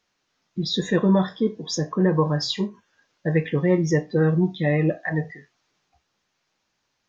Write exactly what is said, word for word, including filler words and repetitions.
Il se fait remarquer pour sa collaboration avec le réalisateur Michael Haneke.